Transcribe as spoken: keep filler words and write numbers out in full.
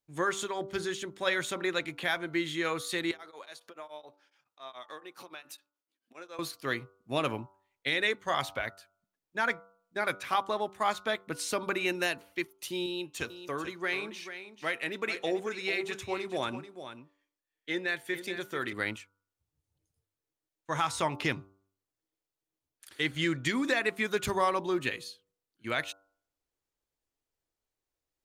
versatile position player, somebody like a Kevin Biggio, Santiago Espinal, uh, Ernie Clement, one of those three, one of them, and a prospect, not a not a top level prospect, but somebody in that fifteen to thirty range, right? Anybody right? over Anybody the age over of twenty-one, age of twenty-one in that fifteen in that to thirty range for Ha-Seong Kim. If you do that, if you're the Toronto Blue Jays, you actually